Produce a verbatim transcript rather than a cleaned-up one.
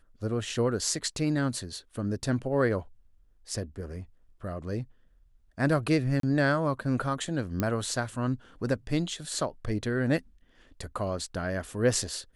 "Little short of sixteen ounces from the Temporal," said Billy, proudly. "And I'll give him now a concoction of meadow saffron with a pinch of saltpetre in it to cause diaphoresis,